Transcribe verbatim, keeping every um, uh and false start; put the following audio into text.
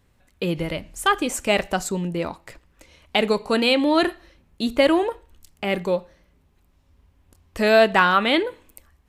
Edere. Satis certa sum de hoc. Ergo conemur iterum, ergo te damen,